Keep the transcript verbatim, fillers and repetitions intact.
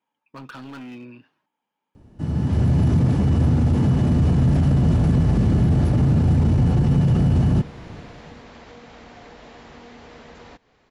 บางครั้งมัน